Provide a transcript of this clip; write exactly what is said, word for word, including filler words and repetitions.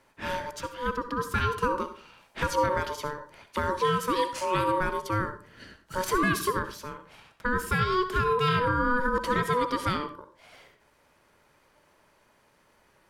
차비에도 또 쌓일 텐데. 하지만 말이죠. 여기에서 이 분란은 말이죠. 벗어날 수가 없어요. 또 쌓일 텐데 뭐 하고 돌아서면 또 쌓이고.